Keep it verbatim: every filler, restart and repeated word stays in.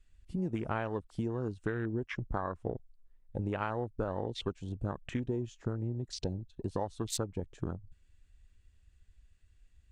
King of the Isle of Kila is very rich and powerful, and the Isle of Bells, which is about two days' journey in extent, is also subject to him.